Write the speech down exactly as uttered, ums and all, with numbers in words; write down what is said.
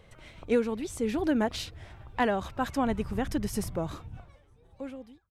Et aujourd'hui, c'est jour de match. Alors, partons à la découverte de ce sport. Aujourd'hui...